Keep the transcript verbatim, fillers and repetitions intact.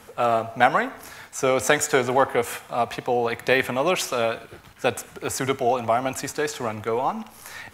uh, memory. So thanks to the work of uh, people like Dave and others, uh, that's a suitable environment these days to run Go on.